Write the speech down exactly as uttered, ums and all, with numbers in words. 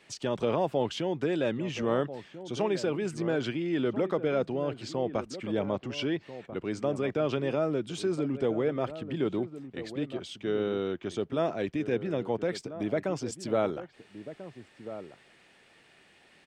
ce qui entrera en fonction dès la mi-juin. Ce sont les services d'imagerie et le bloc opératoire qui sont particulièrement touchés. Le président directeur général du C I S de l'Outaouais, Marc Bilodeau, explique ce que, que ce plan a été établi dans le contexte des vacances estivales.